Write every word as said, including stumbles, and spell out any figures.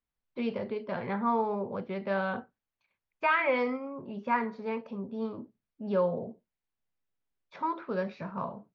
对的，对的。然后我觉得家人与家人之间肯定有冲突的时候，